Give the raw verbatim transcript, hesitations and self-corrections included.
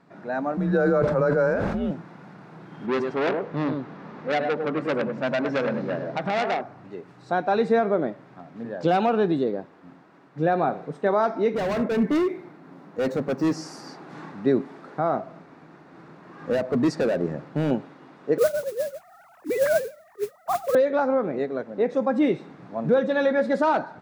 Glamour मिल जाएगा अठारह का है, बी एस फोर ये आपको फोर्टी सेवन सैंतालीस हजार मिल जाएगा। अठारह का जी सैंतालीस हजार रुपये में हाँ, मिल जाएगा। ग्लैमर दे दीजिएगा, ग्लैमर। उसके बाद ये क्या वन ट्वेंटी एक सौ पच्चीस ड्यूक, हाँ ये आपको बीस का गाड़ी है, हम्म एक एक लाख रुपए में, एक लाख में एक सौ पच्चीस डुअल चैनल एबीएस के साथ।